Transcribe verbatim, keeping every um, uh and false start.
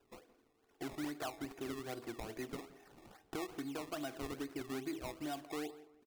उसमें काफी स्टोरेज भर चुका हूँ, ठीक है। तो सिंपल सा मेथड देखिए, जो भी अपने आप को